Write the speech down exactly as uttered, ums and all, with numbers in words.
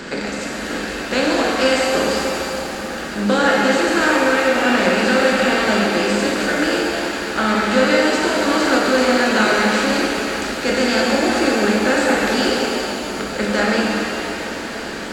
Tengo estos, but this is not a really one. These are like kind of like basic for me. Um, yo había visto unos el otro día en el Dollar Tree que tenían como figuritas aquí. If that makes